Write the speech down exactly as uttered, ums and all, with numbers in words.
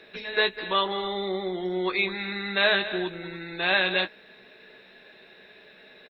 استكبروا إنا كنا لكم